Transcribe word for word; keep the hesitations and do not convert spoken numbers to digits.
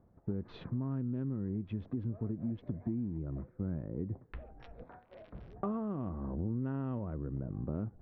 But my memory just isn't what it used to be, I'm afraid. Ah, well now I remember.